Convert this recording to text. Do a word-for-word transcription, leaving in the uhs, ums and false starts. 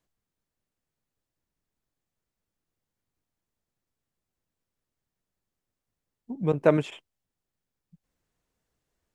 ما انت مش